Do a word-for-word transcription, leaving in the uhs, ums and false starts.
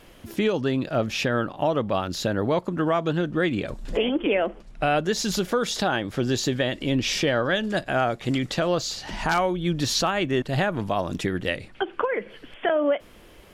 Fielding of Sharon Audubon Center. Welcome to Robin Hood Radio. Thank you. Uh, this is the first time for this event in Sharon. Uh, can you tell us how you decided to have a volunteer day? Of course. So